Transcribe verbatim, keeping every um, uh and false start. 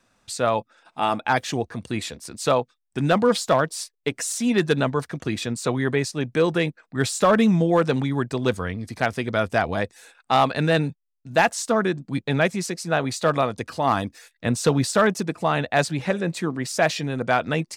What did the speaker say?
So um, actual completions. And so the number of starts exceeded the number of completions. So we were basically building, we were starting more than we were delivering, if you kind of think about it that way. Um, and then that started, we, in nineteen sixty-nine, we started on a decline. And so we started to decline as we headed into a recession in about nineteen